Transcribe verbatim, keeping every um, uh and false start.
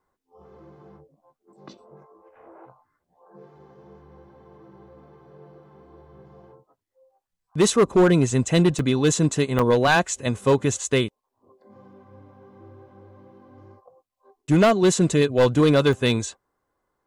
This recording is intended to be listened to in a relaxed and focused state. Do not listen to it while doing other things.